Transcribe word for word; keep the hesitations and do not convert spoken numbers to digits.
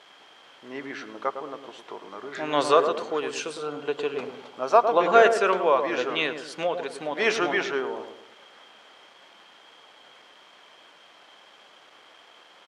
Не вижу, на какую на ту сторону? Рыжий. Он назад отходит, что за, блядь, олень? Назад убегает? Лагает сервак, вижу. Нет, смотрит, смотрит. Вижу, смотрит. Вижу его.